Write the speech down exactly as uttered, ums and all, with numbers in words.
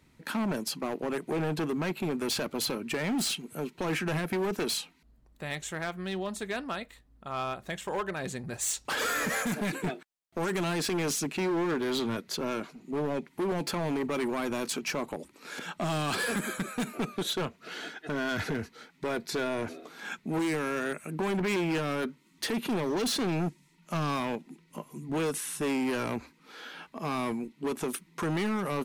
comments about what it went into the making of this episode. James, it was a pleasure to have you with us. Thanks for having me once again, Mike. Uh, thanks for organizing this. Organizing is the key word, isn't it? Uh, we won't we won't tell anybody why that's a chuckle. Uh, so, uh, but uh, we are going to be uh, taking a listen uh, with the uh, um, with the premiere of